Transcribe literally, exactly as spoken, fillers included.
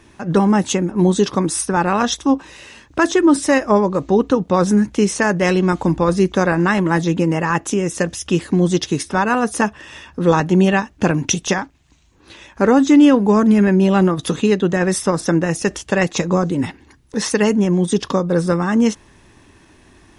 domaćem muzičkom stvaralaštvu, pa ćemo se ovoga puta upoznati sa delima kompozitora najmlađe generacije srpskih muzičkih stvaralaca Vladimira Trnčića. Rođen je u Gornjem Milanovcu hiljadu devetsto osamdeset treće. godine. Srednje muzičko obrazovanje